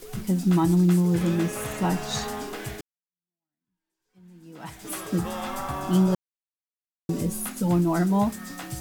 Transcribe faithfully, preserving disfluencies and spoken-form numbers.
because monolingualism is such in the U S English is so normal.